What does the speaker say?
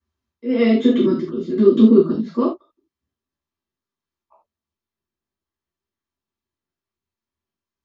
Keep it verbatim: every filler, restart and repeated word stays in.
ええ、ちょっと待ってください。どどこ行くんですか？